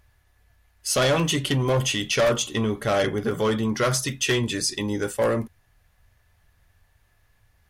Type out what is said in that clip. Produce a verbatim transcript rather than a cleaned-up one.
Saionji Kinmochi charged Inukai with avoiding drastic changes in either foreign